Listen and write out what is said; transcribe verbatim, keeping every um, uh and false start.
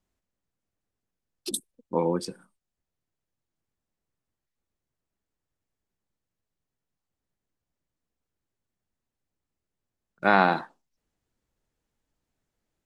Ồ, dạ. À,